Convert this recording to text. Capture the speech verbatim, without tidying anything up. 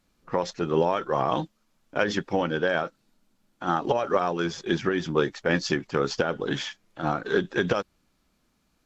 across to the light rail, as you pointed out, uh, light rail is, is reasonably expensive to establish. Uh, it, it does